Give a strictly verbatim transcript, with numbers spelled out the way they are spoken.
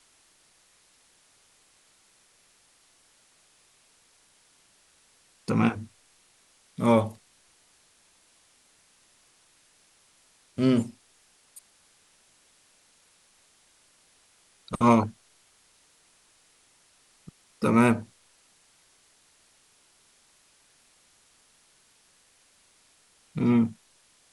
تمام. اه. امم. اه. تمام. امم.